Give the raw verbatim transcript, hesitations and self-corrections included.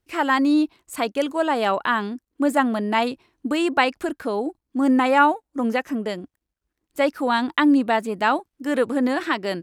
खाथि खालानि साइकेल गलायाव आं मोजां मोन्नाय बै बाइकफोरखौ मोन्नायाव रंजाखांदों, जायखौ आं आंनि बाजेटआव गोरोबहोनो हागोन।